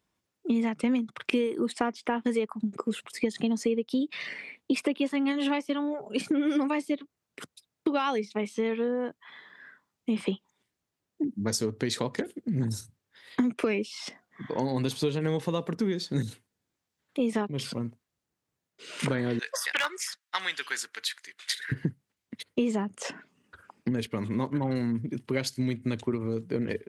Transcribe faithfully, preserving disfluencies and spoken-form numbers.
Exatamente, porque o Estado está a fazer com que os portugueses queiram sair daqui, isto daqui a cem anos vai ser um, isto não vai ser Portugal, isto vai ser, enfim. Vai ser outro país qualquer. Pois. Onde as pessoas já não vão falar português. Exato. Mas pronto. Bem, olha. Pronto, há muita coisa para discutir. Exato. Mas pronto, não, não pegaste muito na curva.